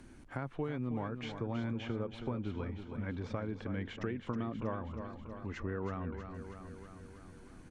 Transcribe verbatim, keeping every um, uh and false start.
Halfway in the march, the land showed up splendidly, and I decided to make straight for Mount Darwin, which we are rounding.